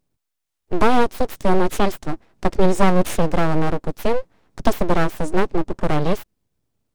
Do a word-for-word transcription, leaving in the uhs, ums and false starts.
Да и отсутствие начальства как нельзя лучше играло на руку тем, кто собирался знатно покуролесить.